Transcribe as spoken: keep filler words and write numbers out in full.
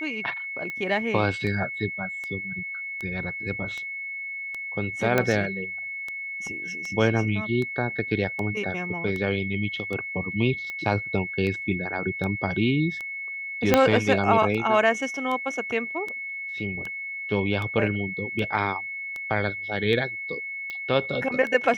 Y cualquiera se, O sea, se pasó, marica. De verdad, se pasó. Con se todas las no, de la sí, ley. sí, sí, sí, sí, Bueno, sí, no, amiguita, te quería sí, mi comentar que amor. pues ya viene mi chofer por mí. Sabes que tengo que desfilar ahorita en París. Dios Eso, te eso, bendiga, mi a- reina. ahora ese es tu nuevo pasatiempo. Sí, bueno, yo viajo por el Bueno, mundo, via- a- para las pasarelas y todo. Todo, todo, todo. cambias de